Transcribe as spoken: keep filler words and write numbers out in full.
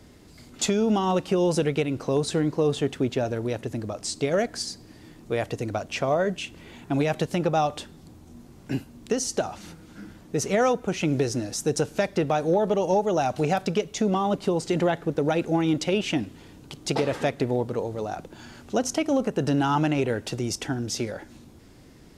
Two molecules that are getting closer and closer to each other, we have to think about sterics, we have to think about charge, and we have to think about this stuff, this arrow pushing business that's affected by orbital overlap. We have to get two molecules to interact with the right orientation to get effective orbital overlap. But let's take a look at the denominator to these terms here.